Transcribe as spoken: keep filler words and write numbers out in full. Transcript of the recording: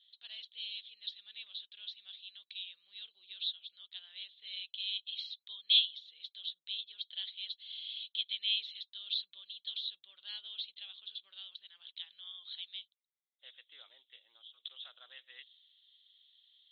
para este fin de semana y vosotros imagino que muy orgullosos, ¿no? Cada vez eh, que exponéis estos bellos trajes que tenéis, estos bonitos bordados y trabajosos bordados de Navalcán, ¿no, Jaime? Efectivamente, nosotros a través de